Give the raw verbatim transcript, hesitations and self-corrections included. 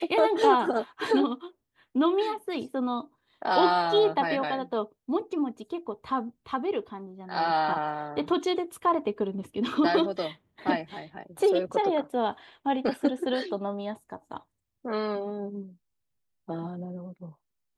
いやなんかあの飲みやすい、その大きいタピオカだともちもち結構た食べる感じじゃないですか。で途中で疲れてくるんですけど、なるほど、はいはいはい、ちっちゃいやつは割とスルスルっと飲みやすかった。うんうん、ああなるほど。